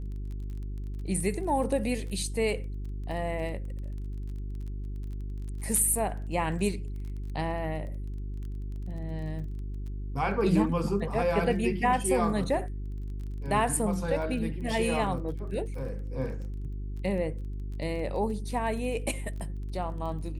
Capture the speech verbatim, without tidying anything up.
İzledim, orada bir işte e, kısa yani bir e, e, galiba Yılmaz'ın hayalindeki ya da bir ders alınacak evet, ders alınacak bir hikayeyi anlatıyor. Evet, evet. Evet. E, o hikaye canlandırılıyor.